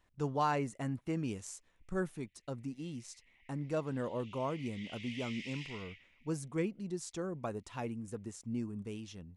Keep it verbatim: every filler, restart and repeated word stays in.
the wise Anthemius, prefect of the East and governor or guardian of the young emperor, was greatly disturbed by the tidings of this new invasion.